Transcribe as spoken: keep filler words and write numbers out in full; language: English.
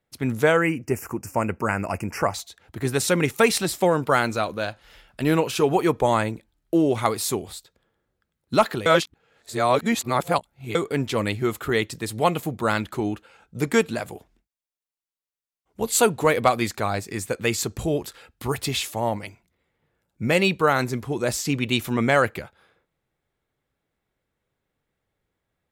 It's been very difficult to find a brand that I can trust because there's so many faceless foreign brands out there and you're not sure what you're buying or how it's sourced. Luckily, I felt Hio and Johnny who have created this wonderful brand called The Good Level. What's so great about these guys is that they support British farming. Many brands import their C B D from America.